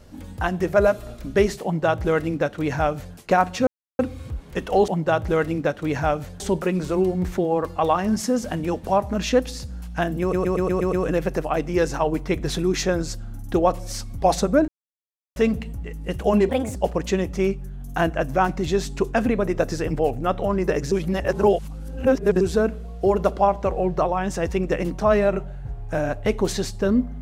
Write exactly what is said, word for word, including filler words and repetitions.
and develop based on that learning that we have captured. It also on that learning that we have also brings room for alliances and new partnerships and new, new, new, new innovative ideas, how we take the solutions to what's possible. I think it only brings opportunity and advantages to everybody that is involved, not only the user or the partner or the alliance. I think the entire uh, ecosystem